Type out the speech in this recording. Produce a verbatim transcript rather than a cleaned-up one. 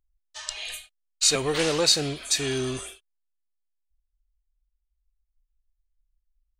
So we're going to listen to